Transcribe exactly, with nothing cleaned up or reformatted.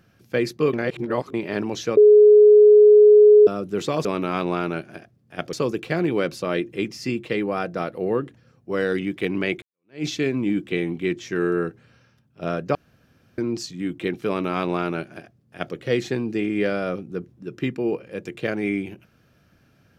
Facebook, Niagara Animal Shelter. Uh, there's also an online uh, app. So the county website, h c k y dot org, where you can make a donation, you can get your uh, documents, you can fill in an online uh, application. The, uh, the the people at the county